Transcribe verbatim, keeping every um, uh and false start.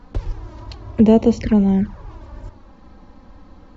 дата страна